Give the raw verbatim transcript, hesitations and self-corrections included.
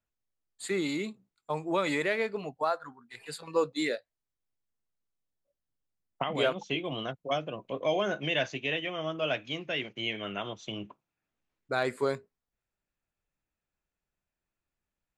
Sí, aunque- bueno, yo diría que como cuatro, porque es que son dos días. Ah, bueno, Digamos, sí, como unas cuatro. O, o bueno, mira, si quieres yo me mando a la quinta y, y mandamos cinco. ahí fue.